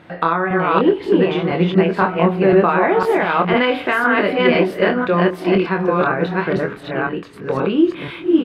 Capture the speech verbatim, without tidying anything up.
R N A, so the genetic makeup of the virus, and they found that yes, adults did have the virus present in its body.